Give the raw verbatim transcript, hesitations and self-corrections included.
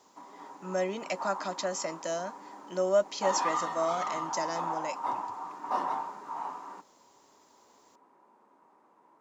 Marine Aquaculture Centre, Lower Peirce Reservoir and Jalan Molek.